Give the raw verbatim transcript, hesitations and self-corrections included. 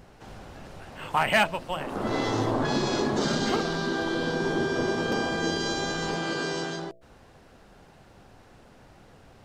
I have a plan.